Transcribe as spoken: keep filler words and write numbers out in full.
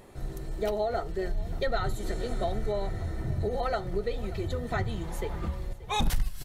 有可能嘅，因為阿樹曾經講過，好可能會比預期中快啲完成。